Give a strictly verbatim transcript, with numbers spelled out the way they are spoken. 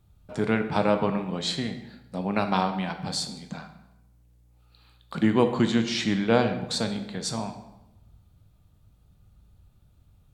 들을 바라보는 것이 너무나 마음이 아팠습니다. 그리고 그 주 주일날 목사님께서